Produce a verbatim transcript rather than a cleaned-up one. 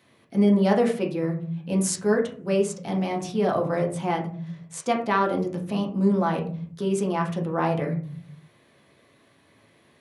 And then the other figure, in skirt, waist, and mantilla over its head, stepped out into the faint moonlight, gazing after the rider.